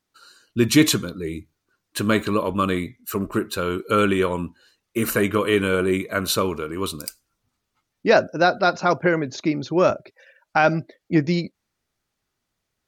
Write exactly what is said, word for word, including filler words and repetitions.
legitimately to make a lot of money from crypto early on if they got in early and sold early, wasn't it? Yeah, that that's how pyramid schemes work. Um, you know, the